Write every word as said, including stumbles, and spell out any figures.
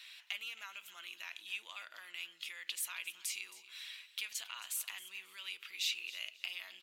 Any amount of money that you are earning, you're deciding to give to us, and we really appreciate it. And